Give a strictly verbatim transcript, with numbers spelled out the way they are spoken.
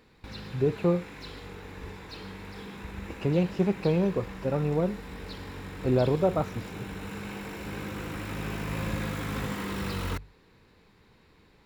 De hecho, es que habían jefes que a mí me costaron igual en la ruta pacífica.